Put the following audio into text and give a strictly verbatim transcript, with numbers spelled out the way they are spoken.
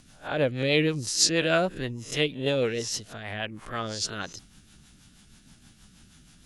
I'd have made him sit up and take notice if I hadn't promised not to